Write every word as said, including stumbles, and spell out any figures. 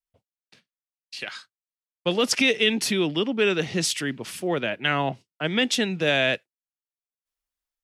Yeah. But let's get into a little bit of the history before that. Now, I mentioned that